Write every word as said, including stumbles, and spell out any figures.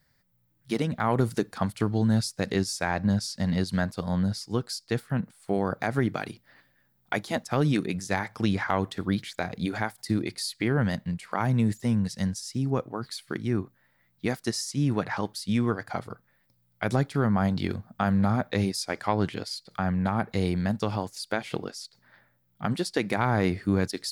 Getting out of the comfortableness that is sadness and is mental illness looks different for everybody. I can't tell you exactly how to reach that. You have to experiment and try new things and see what works for you. You have to see what helps you recover. I'd like to remind you, I'm not a psychologist. I'm not a mental health specialist. I'm just a guy who has experienced